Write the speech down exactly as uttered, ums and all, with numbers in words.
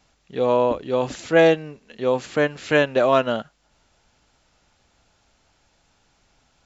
your your friend your friend friend that one ah